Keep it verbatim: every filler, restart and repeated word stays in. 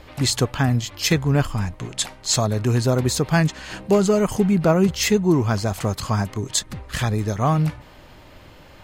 بیست و پنج چگونه خواهد بود؟ سال دو هزار و بیست و پنج بازار خوبی برای چه گروه از افراد خواهد بود؟ خریداران،